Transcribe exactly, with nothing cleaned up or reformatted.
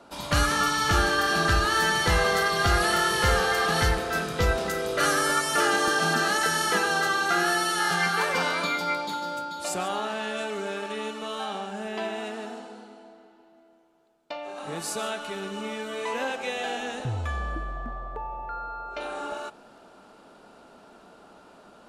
Siren in my head, yes, I can hear it again.